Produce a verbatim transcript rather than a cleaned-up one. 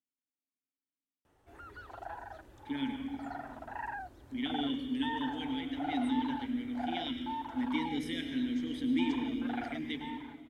Claro. Mirá vos, mirá vos, bueno, ahí también, ¿no? La tecnología metiéndose hasta en los shows en vivo, donde la gente